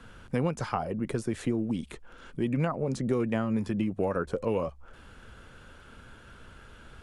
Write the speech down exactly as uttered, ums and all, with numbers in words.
They want to hide because they feel weak. They do not want to go down into deep water to Oa.